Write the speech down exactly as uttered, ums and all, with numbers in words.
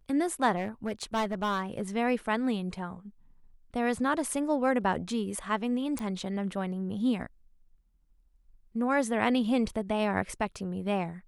In this letter, which, by the by, is very friendly in tone, there is not a single word about G's having the intention of joining me here. Nor is there any hint that they are expecting me there.